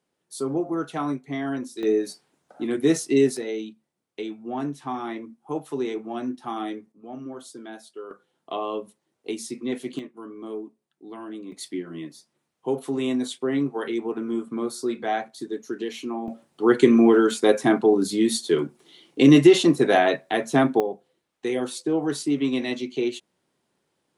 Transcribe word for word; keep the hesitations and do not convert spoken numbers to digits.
So what we're telling parents is, you know, this is a a one-time, hopefully a one-time, one more semester of a significant remote learning experience. Hopefully in the spring, we're able to move mostly back to the traditional brick and mortars that Temple is used to. In addition to that, at Temple, they are still receiving an education